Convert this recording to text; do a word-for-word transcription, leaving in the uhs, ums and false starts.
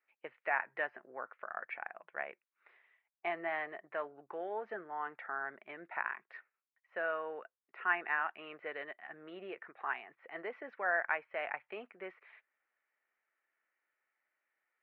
if that doesn't work for our child, right? And then the goals and long-term impact. So time out aims at an immediate compliance. And this is where I say, I think this